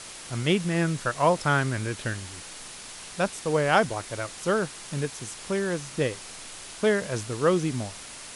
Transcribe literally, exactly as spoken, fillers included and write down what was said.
A made man for all time and eternity. That's the way I block it out, sir, and it's as clear as day. Clear as the rosy moor.